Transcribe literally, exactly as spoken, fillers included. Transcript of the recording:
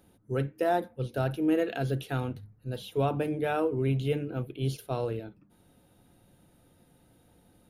Richtad was documented as a count in the Schwabengau region of Eastphalia.